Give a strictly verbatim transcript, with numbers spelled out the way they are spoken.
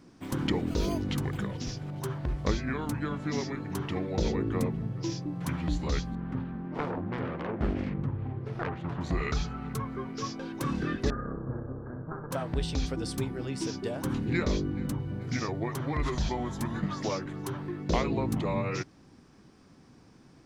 don't want to wake up. Uh, you, ever, you ever feel that way when you don't want to wake up? You're just like, oh man, was it? About wishing for the sweet release of death? Yeah. You know, one of those moments when you're just like, I love die.